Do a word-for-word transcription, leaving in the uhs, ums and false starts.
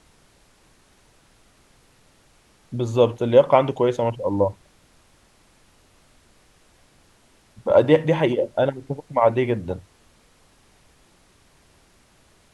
بالظبط، اللياقه عنده كويسه ما شاء الله. دي دي حقيقه، انا متفق مع دي جدا.